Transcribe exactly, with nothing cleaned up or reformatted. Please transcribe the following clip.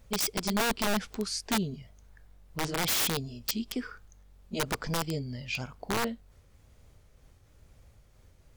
Здесь одинокими в пустыне, возвращение диких, необыкновенное жаркое,